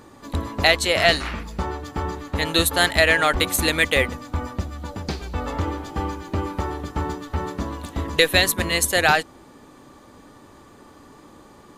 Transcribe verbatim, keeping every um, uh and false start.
H A L Hindustan aeronautics limited. Defence minister Raj